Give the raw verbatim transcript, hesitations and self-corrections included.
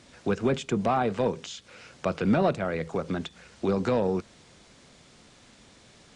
with which to buy votes, but the military equipment will go